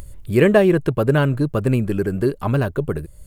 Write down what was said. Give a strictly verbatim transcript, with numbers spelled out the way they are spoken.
இரண்டாயிரத்து பதினான்கு, பதினைந்திலிருந்து அமலாக்கப்படுகிறது.